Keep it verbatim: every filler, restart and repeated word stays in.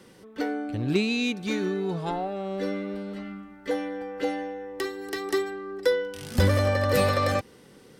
can lead you home.